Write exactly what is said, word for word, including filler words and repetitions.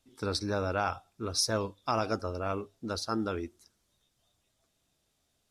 Traslladarà la seu a la catedral de Sant David.